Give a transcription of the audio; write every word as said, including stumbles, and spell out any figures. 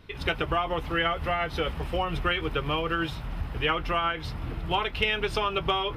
It's got the Bravo three outdrive, so it performs great with the motors, the outdrives. A lot of canvas on the boat.